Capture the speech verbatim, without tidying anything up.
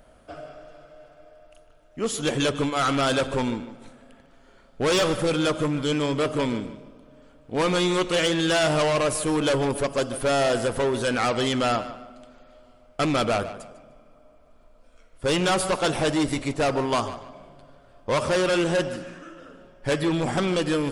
يصلح لكم أعمالكم ويغفر لكم ذنوبكم، ومن يطع الله ورسوله فقد فاز فوزا عظيما. أما بعد، فإن أصدق الحديث كتاب الله، وخير الهدي هدي محمد